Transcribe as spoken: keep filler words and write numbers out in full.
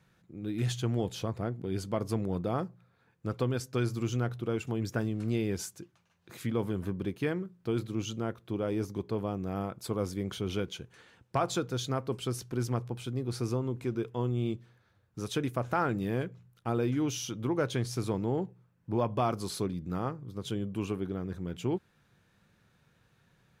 jeszcze młodsza, tak, bo jest bardzo młoda, natomiast to jest drużyna, która już moim zdaniem nie jest chwilowym wybrykiem, to jest drużyna, która jest gotowa na coraz większe rzeczy. Patrzę też na to przez pryzmat poprzedniego sezonu, kiedy oni zaczęli fatalnie, ale już druga część sezonu była bardzo solidna, w znaczeniu dużo wygranych meczów.